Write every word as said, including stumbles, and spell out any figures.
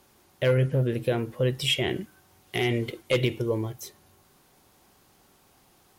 a Republican politician and a diplomat.